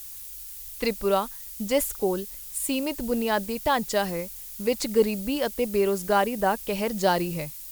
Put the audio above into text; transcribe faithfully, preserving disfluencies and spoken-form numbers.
ਤ੍ਰਿਪੁਰਾ, ਜਿਸ ਕੋਲ ਸੀਮਿਤ ਬੁਨਿਆਦੀ ਢਾਂਚਾ ਹੈ, ਵਿੱਚ ਗ਼ਰੀਬੀ ਅਤੇ ਬੇਰੁਜ਼ਗਾਰੀ ਦਾ ਕਹਿਰ ਜਾਰੀ ਹੈ।